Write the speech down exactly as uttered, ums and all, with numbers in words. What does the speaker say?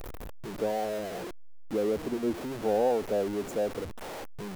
Então, e aí aquele meio que em volta e etcétera.